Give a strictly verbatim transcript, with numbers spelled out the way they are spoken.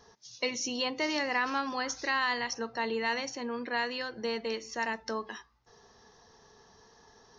El siguiente diagrama muestra a las localidades en un radio de de Saratoga.